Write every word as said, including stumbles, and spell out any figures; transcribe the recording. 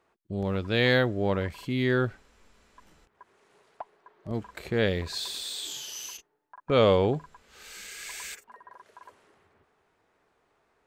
Water there, water here. Okay, so...